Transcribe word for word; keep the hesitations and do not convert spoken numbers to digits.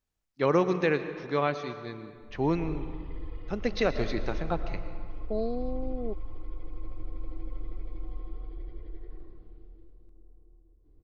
여러 군데를 구경할 수 있는 좋은 선택지가 될 수 있다 생각해. 오,